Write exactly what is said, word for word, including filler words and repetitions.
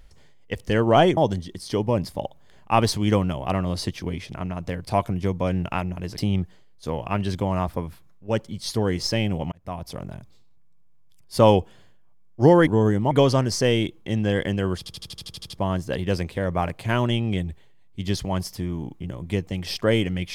If they're right, oh, then it's Joe Budden's fault. Obviously, we don't know. I don't know the situation. I'm not there talking to Joe Budden. I'm not his team. So I'm just going off of what each story is saying and what my thoughts are on that. So Rory Rory goes on to say in their in their response that he doesn't care about accounting and he just wants to, you know, get things straight and make